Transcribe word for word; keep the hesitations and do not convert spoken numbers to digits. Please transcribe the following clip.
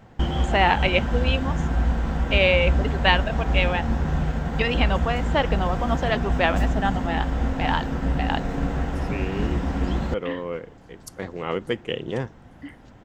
O sea, ahí estuvimos, eh, felicitarte porque, bueno, yo dije, no puede ser que no va a conocer al clubero venezolano, me da, me da algo, me da algo. Sí, sí, pero es es una ave pequeña.